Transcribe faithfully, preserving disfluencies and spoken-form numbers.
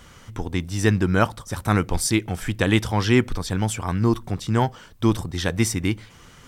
pour des dizaines de meurtres. Certains le pensaient en fuite à l'étranger, potentiellement sur un autre continent, d'autres déjà décédés.